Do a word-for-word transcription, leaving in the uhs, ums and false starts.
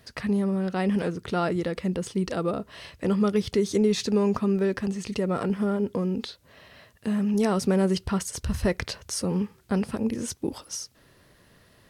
Das kann ja mal reinhören. Also klar, jeder kennt das Lied, aber wer nochmal richtig in die Stimmung kommen will, kann sich das Lied ja mal anhören. Und ähm, ja, aus meiner Sicht passt es perfekt zum Anfang dieses Buches.